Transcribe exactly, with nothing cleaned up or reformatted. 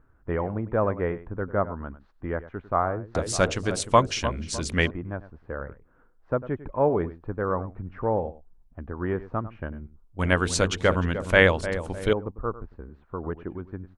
They only delegate to their governments the exercise of such of its functions as may be necessary, subject always to their own control and to reassumption whenever such government fails to fulfill the purposes for which it was instituted.